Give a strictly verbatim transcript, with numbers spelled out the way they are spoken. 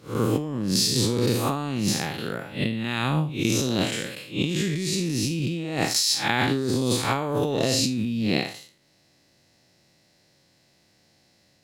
on that right now. Yes, actual power that you get.